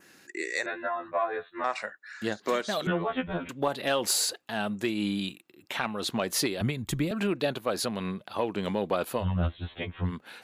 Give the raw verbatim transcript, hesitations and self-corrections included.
in a non-biased matter. Yeah. But now, you know, what about what else um, the cameras might see? I mean, to be able to identify someone holding a mobile phone as distinct from